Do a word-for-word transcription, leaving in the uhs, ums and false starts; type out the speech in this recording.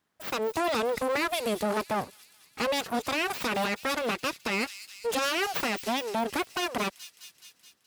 સંતુલન ગુમાવી દીધું હતું અને ઉતરાણ સળિયા પર લટકતા જયરામ સાથે દુર્ઘટનાગ્રસ્ત